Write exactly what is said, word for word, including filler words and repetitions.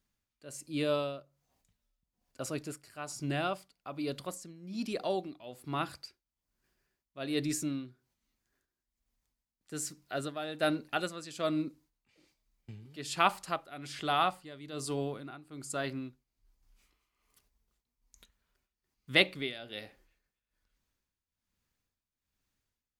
dass ihr, dass euch das krass nervt, aber ihr trotzdem nie die Augen aufmacht, weil ihr diesen, das, also weil dann alles, was ihr schon mhm. geschafft habt an Schlaf, ja wieder so in Anführungszeichen weg wäre.